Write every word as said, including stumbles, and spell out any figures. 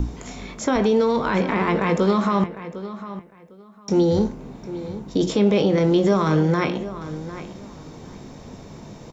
So I didn't know I I I don't know how I don't know how I don't know how me he came back in the middle of the night